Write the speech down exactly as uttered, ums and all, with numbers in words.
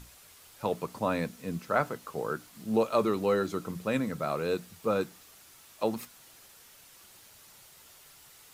help a client in traffic court. Lo- other lawyers are complaining about it, but